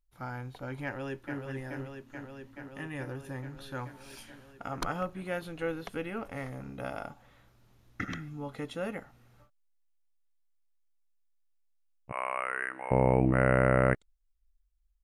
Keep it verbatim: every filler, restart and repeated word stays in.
fine, so I can't really prove any other, really, really, any other thing. So um, I hope you guys enjoyed this video, and uh, we'll catch you later. I'm Olmec.